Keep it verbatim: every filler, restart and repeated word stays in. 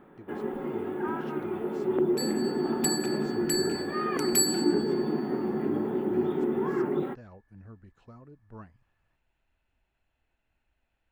It was plain that she did not see it. Also plain that she was in her midst with self-doubt in her beclouded brain.